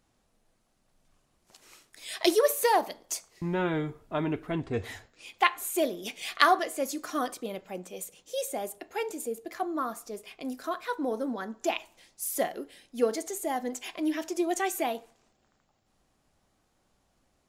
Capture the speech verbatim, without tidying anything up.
Are you a servant? No, I'm an apprentice. That's silly. Albert says you can't be an apprentice. He says apprentices become masters and you can't have more than one death. So, you're just a servant and you have to do what I say.